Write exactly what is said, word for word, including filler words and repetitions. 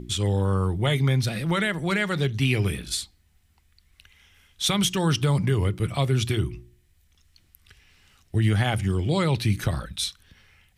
or Wegmans, whatever, whatever the deal is. Some stores don't do it, but others do, where you have your loyalty cards.